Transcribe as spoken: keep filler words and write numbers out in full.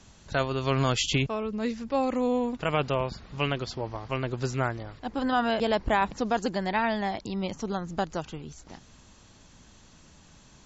Prawo do wolności. Wolność wyboru. Prawa do wolnego słowa, wolnego wyznania. Na pewno mamy wiele praw, są bardzo generalne i jest to dla nas bardzo oczywiste.